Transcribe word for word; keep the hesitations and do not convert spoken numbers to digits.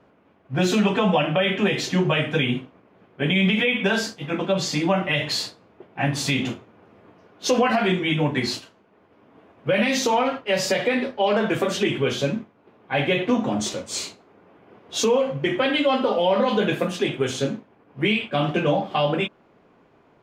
This will become one by two x cubed by three. When you integrate this, it will become c one x and c two. So what have we noticed? When I solve a second order differential equation, I get two constants. So depending on the order of the differential equation, we come to know how many